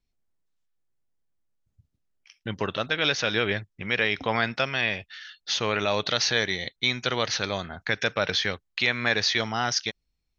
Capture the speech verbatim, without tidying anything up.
Lo importante es que le salió bien. Y mira, y coméntame sobre la otra serie, Inter Barcelona. ¿Qué te pareció? ¿Quién mereció más? ¿Quién